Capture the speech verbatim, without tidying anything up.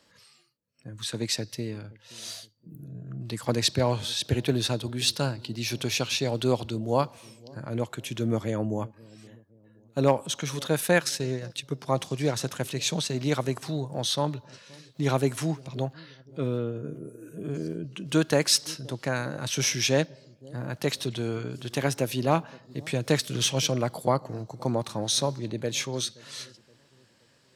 Vous savez que c'était euh, des grandes expériences spirituelles de saint Augustin qui dit « Je te cherchais en dehors de moi, alors que tu demeurais en moi ». Alors, ce que je voudrais faire, c'est un petit peu pour introduire à cette réflexion, c'est lire avec vous ensemble, lire avec vous, pardon, euh, euh, deux textes donc à, à ce sujet, un texte de, de Thérèse d'Avila et puis un texte de Saint Jean de la Croix qu'on qu'on commentera ensemble. Il y a des belles choses